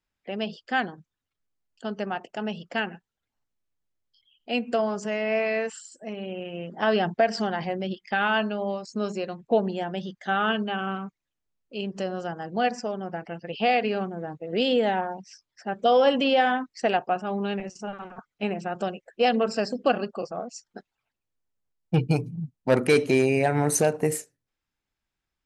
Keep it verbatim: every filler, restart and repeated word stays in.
de mexicano, con temática mexicana. Entonces, eh, habían personajes mexicanos, nos dieron comida mexicana, y entonces nos dan almuerzo, nos dan refrigerio, nos dan bebidas, o sea, todo el día se la pasa uno en esa, en esa tónica. Y almuerzo es súper rico, ¿sabes? ¿Por qué? ¿Qué almorzates?